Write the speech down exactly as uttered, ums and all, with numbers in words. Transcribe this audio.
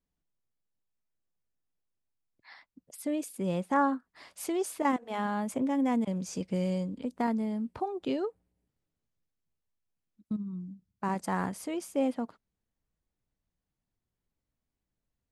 스위스에서? 스위스 하면 생각나는 음식은 일단은 퐁듀? 음, 맞아. 스위스에서 그-